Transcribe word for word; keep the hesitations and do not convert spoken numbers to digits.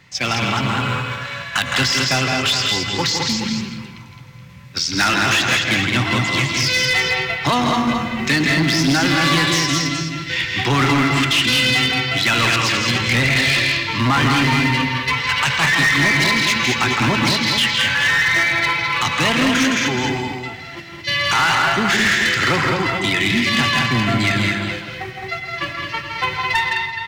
Celá a dostal už svou postí. Znal už taky mnoho věcí. Ho, ten už znal věcí. Borůvčí, jalovcový kéř, malý. A taky kmotříčku a kmotříčka. A berušku. A už trochu i lítat uměl.